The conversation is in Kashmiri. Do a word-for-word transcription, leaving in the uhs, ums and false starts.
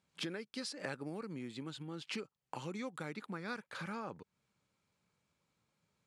چنئی کس ایگمور میوزیمس منٛز چھ آڈیو گائیڈک معیار خراب۔